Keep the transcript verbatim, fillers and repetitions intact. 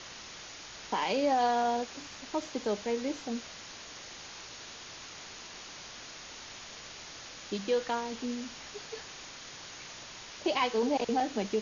Phải uh, hospital playlist không? Chị chưa coi. Thấy ai cũng nghe hết mà chưa